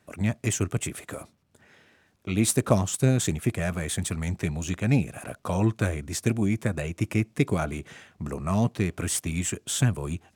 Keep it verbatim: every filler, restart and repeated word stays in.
e sul Pacifico. L'East Coast significava essenzialmente musica nera, raccolta e distribuita da etichette quali Blue Note, Prestige, Savoy